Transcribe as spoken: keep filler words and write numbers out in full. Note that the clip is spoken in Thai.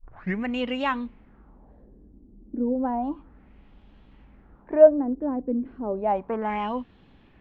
หรือมันนี่หรือยังรู้ไหมเรื่องนั้นกลายเป็นข่าวใหญ่ไปแล้ว